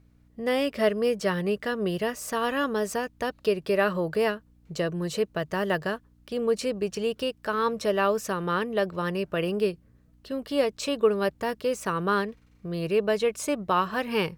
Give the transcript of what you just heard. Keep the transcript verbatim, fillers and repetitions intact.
नए घर में जाने का मेरा सारा मज़ा तब किरकिरा हो गया जब मुझे पता लगा कि मुझे बिजली के कामचलाऊ सामान लगवाने पड़ेंगे क्योंकि अच्छी गुणवत्ता के सामान मेरे बजट से बाहर हैं।